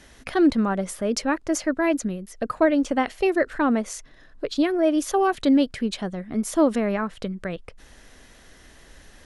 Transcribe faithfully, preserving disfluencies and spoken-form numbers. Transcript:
come to modestly to act as her bridesmaids, according to that favourite promise which young ladies so often make to each other, and so very often break.